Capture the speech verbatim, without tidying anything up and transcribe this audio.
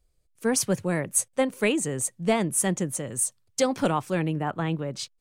First with words, then phrases, then sentences. Don't put off learning that language.